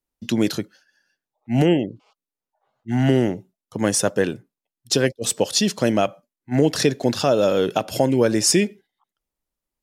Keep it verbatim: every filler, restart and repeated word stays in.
tous mes trucs. Mon, mon, comment il s'appelle, directeur sportif, quand il m'a montré le contrat, là, apprends-nous à laisser,